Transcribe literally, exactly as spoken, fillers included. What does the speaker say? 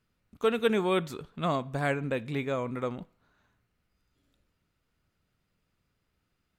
కొన్ని కొన్ని words no bad and అగ్లీగా ఉండడము.